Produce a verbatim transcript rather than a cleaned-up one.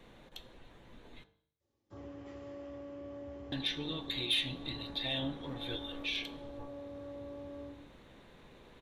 Central location in a town or village.